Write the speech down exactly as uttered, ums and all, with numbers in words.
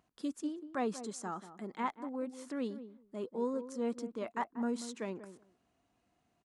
Kitty braced herself, and at the word three, they all exerted their utmost strength.